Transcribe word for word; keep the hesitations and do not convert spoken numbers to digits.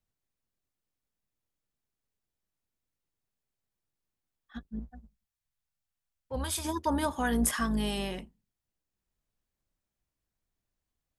我们学校都没有华人餐诶。